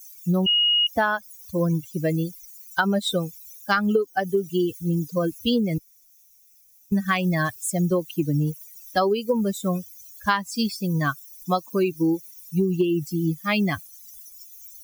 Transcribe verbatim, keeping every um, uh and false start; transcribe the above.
ꯅꯣꯡꯇ ꯊꯣꯟꯈꯤꯕꯅꯤ ꯑꯃꯁꯨꯡ ꯀꯥꯡꯂꯨꯞ ꯑꯗꯨꯒꯤ ꯃꯤꯡꯊꯣꯜ ꯄꯤꯅꯅ ꯍꯥꯏꯅ ꯁꯦꯝꯗꯣꯛꯈꯤꯕꯅꯤ꯫ ꯇꯧꯏꯒꯨꯝꯕꯁꯨꯡ ꯈꯥꯁꯤꯁꯤꯡꯅ ꯃꯈꯣꯏꯕꯨ ꯌꯨꯌꯦꯓꯤ ꯍꯥꯏꯅ